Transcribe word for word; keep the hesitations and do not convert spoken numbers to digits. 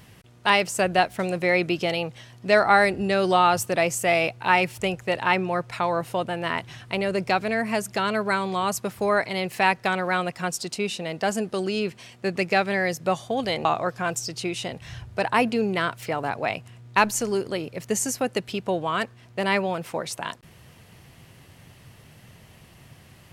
I've said that from the very beginning. There are no laws that I say, I think that I'm more powerful than that. I know the governor has gone around laws before and in fact gone around the Constitution and doesn't believe that the governor is beholden to law or Constitution. But I do not feel that way. Absolutely. If this is what the people want, then I will enforce that.